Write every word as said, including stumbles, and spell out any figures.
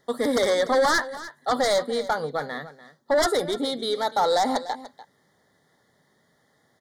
โอเคเพราะว่าโอเคพี่ฟังหนูก่อนนะเพราะว่าสิ่งที่พี่บีมาตอนแรกอะ